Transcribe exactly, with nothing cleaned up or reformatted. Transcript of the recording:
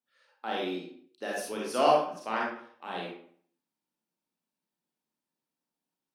I, that's what he saw. It's fine. I